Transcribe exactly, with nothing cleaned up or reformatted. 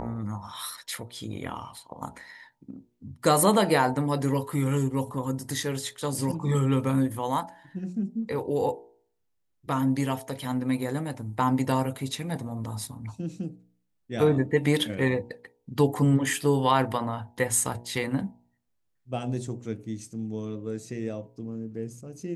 Ah, çok iyi ya falan. Gaza da geldim, hadi rock öyle rock, hadi dışarı çıkacağız rock öyle ben falan. E, o ben bir hafta kendime gelemedim. Ben bir daha rakı içemedim ondan sonra. Ya Öyle de bir evet. e, dokunmuşluğu var bana Behzatçı'nın. Ben de çok rakı içtim bu arada. Şey yaptım hani Behzat